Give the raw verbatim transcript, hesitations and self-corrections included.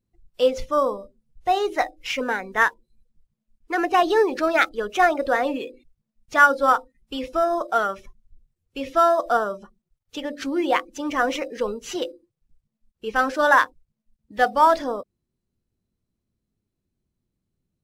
is full， 杯子是满的。那么在英语中呀，有这样一个短语，叫做 be full of。be full of 这个主语呀，经常是容器。比方说了 ，the bottle